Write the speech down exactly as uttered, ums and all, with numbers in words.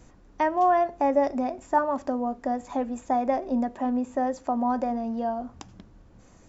M O M added that some of the workers had resided in the premises for more than a year.